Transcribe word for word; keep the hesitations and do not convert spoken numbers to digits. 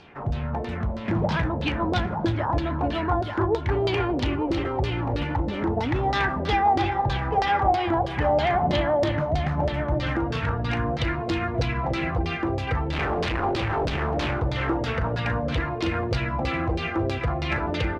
Ya no quiero más, ya no quiero más sufrir. Me engañaste, ¿qué voy a hacer?